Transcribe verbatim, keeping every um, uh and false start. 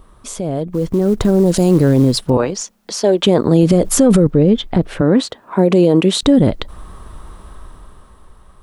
he said with no tone of anger in his voice, so gently that Silverbridge, at first, hardly understood it.